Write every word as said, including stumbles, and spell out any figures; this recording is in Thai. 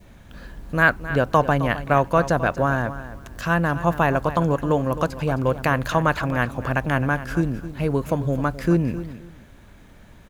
นะเดี๋ยวต่อไปเนี่ยเราก็จะแบบว่าค่าน้ำค่าไฟเราก็ต้องลดลงเราก็จะพยายามลดการเข้ามาทำงานของพนักงานมากขึ้นให้ work from home มากขึ้น